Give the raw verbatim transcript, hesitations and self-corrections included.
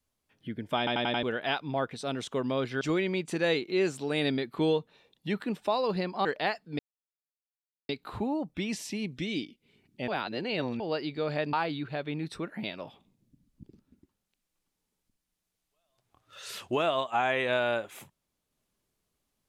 You can find my Twitter at Marcus underscore Mosier. Joining me today is Landon McCool. You can follow him on at McCool B C B. And wow, then Alan will let you go ahead and buy. You have a new Twitter handle. Well, I uh,